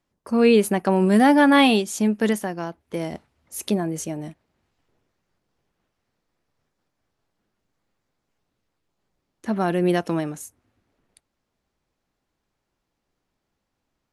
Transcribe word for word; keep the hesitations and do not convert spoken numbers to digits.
こういいです。なんかもう無駄がないシンプルさがあって好きなんですよね。多分アルミだと思います。